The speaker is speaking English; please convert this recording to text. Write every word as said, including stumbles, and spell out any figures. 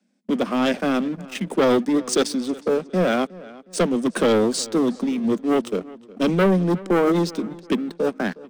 With a high hand, she quelled the excesses of her hair. Some of the curls still gleam with water, and knowingly poised and pinned her back.